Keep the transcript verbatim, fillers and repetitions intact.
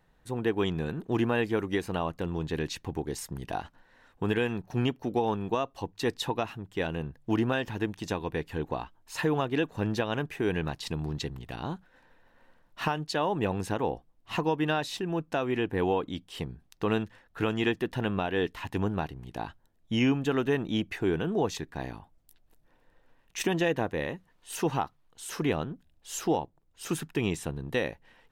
송되고 있는 우리말 겨루기에서 나왔던 문제를 짚어보겠습니다. 오늘은 국립국어원과 법제처가 함께하는 우리말 다듬기 작업의 결과 사용하기를 권장하는 표현을 맞히는 문제입니다. 한자어 명사로 학업이나 실무 따위를 배워 익힘 또는 그런 일을 뜻하는 말을 다듬은 말입니다. 이음절로 된 이 표현은 무엇일까요? 출연자의 답에 수학, 수련, 수업, 수습 등이 있었는데